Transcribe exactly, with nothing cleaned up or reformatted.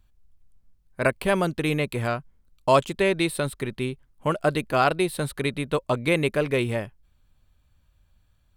ਰੱਖਿਆ ਮੰਤਰੀ ਨੇ ਕਿਹਾ, ਔਚਿਤਯ ਦੀ ਸੰਸਕ੍ਰਿਤੀ ਹੁਣ ਅਧਿਕਾਰ ਦੀ ਸੰਸਕ੍ਰਿਤੀ ਤੋਂ ਅੱਗੇ ਨਿਕਲ ਗਈ ਹੈ।